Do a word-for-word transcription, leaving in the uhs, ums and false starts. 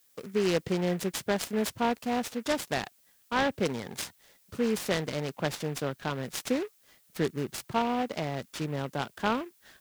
The opinions expressed in this podcast are just that, our opinions. Please send any questions or comments to fruit loops pod at gmail dot com.